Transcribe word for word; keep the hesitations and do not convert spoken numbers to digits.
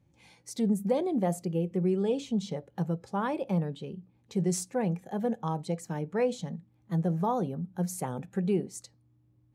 Students then investigate the relationship of applied energy to the strength of an object's vibration and the volume of sound produced.